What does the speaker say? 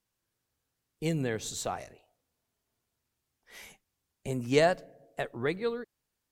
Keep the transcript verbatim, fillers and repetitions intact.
in their society. And yet, at regular